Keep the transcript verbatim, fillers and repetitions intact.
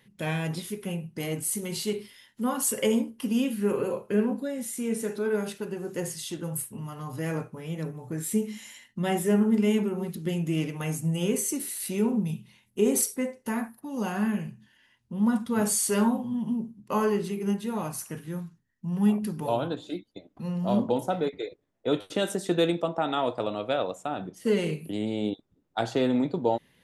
tá? De ficar em pé, de se mexer. Nossa, é incrível. Eu, eu não conhecia esse ator, eu acho que eu devo ter assistido um- uma novela com ele, alguma coisa assim, mas eu não me lembro muito bem dele. Mas nesse filme, espetacular. Uma atuação, um- um- olha, digna de Oscar, viu? Muito bom. Olha, chique. Ó, Uhum, bom saber que eu tinha assistido ele em Pantanal, aquela novela, sabe? sei. E achei ele muito bom.